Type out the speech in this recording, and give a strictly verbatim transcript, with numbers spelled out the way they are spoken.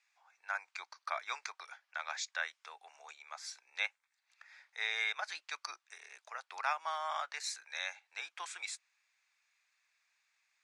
何曲かよんきょく流したいと思いますね。えー、まずいっきょく、えー、これはドラマーですね。ネイト・スミス